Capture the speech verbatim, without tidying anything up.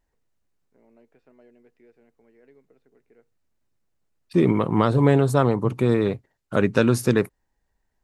No, no hay que hacer mayor investigaciones, como llegar y comprarse cualquiera. Sí, ma- más o menos también porque ahorita los teléfonos